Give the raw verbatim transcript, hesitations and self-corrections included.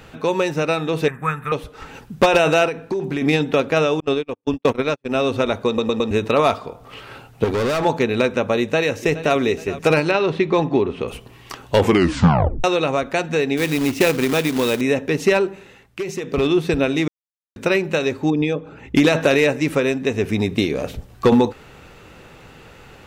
comenzarán los encuentros para dar cumplimiento a cada uno de los puntos relacionados a las condiciones de trabajo. Recordamos que en el acta paritaria se establece traslados y concursos. Ofrecido las vacantes de nivel inicial, primario y modalidad especial que se producen al libre del treinta de junio y las tareas diferentes definitivas. Como